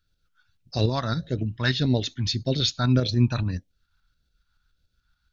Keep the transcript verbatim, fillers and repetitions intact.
Alhora que compleix amb els principals estàndards d'Internet.